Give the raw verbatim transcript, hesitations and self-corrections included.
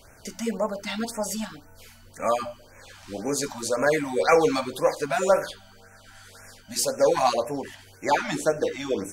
بتتهم بابا اتهامات فظيعه. اه وجوزك وزمايله اول ما بتروح تبلغ بيصدقوها على طول. يا عم نصدق ايه ولا